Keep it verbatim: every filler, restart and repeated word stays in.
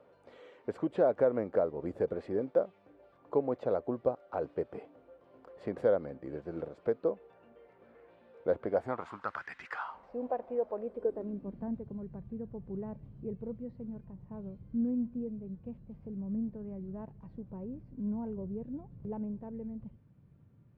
Escucha a Carmen Calvo, vicepresidenta, cómo echa la culpa al P P. Sinceramente y desde el respeto, la explicación resulta patética. Si un partido político tan importante como el Partido Popular y el propio señor Casado no entienden que este es el momento de ayudar a su país, no al gobierno, lamentablemente